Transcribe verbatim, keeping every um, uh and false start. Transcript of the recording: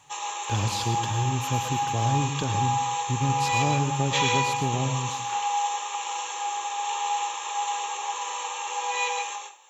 Das Hotel verfügt weiterhin über zahlreiche Restaurants